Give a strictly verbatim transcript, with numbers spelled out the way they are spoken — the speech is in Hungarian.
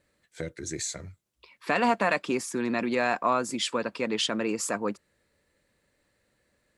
fertőzéssel. Fel lehet erre készülni, mert ugye az is volt a kérdésem része, hogy